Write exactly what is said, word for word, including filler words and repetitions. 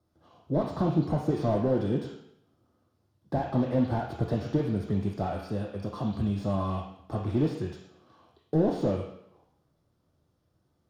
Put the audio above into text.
Once company profits are eroded, that going to impact potential dividends being given out if, if the companies are publicly listed. Also,